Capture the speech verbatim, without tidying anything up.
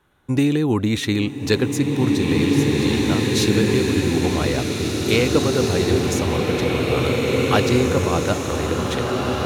ഇന്ത്യയിലെ ഒഡീഷയിൽ ജഗത്സിഗ്പൂർ ജില്ലയിൽ സ്ഥിതിചെയ്യുന്ന ശിവന്റെ ഒരു രൂപമായ ഏകപദ ഭൈരവനെ സമർപ്പിച്ചുകൊണ്ടാണ് അജയകപാദ ഭൈരവ ക്ഷേത്രം.